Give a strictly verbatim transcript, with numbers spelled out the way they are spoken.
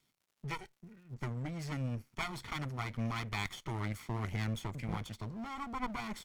the, the reason, that was kind of like my backstory for him, so if you want just a little bit of backstory,